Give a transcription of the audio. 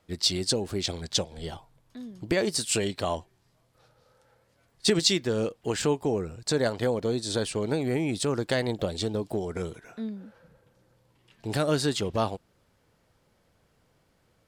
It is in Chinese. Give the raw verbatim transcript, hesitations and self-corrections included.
的节奏非常的重要。嗯，你不要一直追高。记不记得我说过了？这两天我都一直在说，那个元宇宙的概念短线都过热了。嗯，你看二四九八红，